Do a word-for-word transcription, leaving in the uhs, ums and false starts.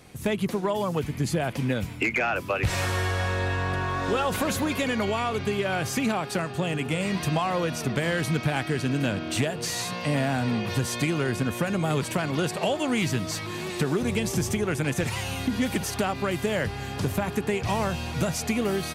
Thank you for rolling with it this afternoon. You got it, buddy. Well, first weekend in a while that the uh, Seahawks aren't playing a game. Tomorrow it's the Bears and the Packers, and then the Jets and the Steelers. And a friend of mine was trying to list all the reasons to root against the Steelers, and I said, you could stop right there. The fact that they are the Steelers.